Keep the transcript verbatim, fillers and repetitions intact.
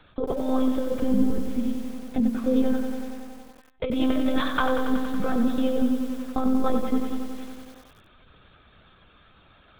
always open with me and clear, that even the hours run here on lighted feet.